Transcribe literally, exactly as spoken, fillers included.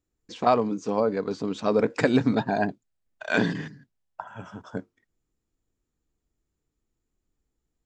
ادفع له من سوهاج بس مش هقدر اتكلم معاه.